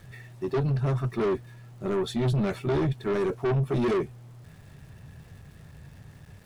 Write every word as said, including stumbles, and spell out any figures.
They didn't have a clue that I was using their flue to write a poem for you.